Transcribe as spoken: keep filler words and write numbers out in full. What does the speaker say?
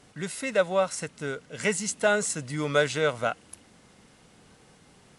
Le fait d'avoir cette résistance du haut majeur va